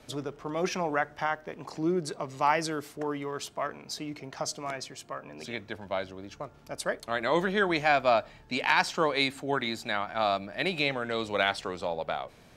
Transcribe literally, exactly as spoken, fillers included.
with a promotional rec pack that includes a visor for your Spartan, so you can customize your Spartan in the so game. So you get a different visor with each one? That's right. All right, now over here we have uh, the Astro A forties. Now, um, any gamer knows what Astro is all about.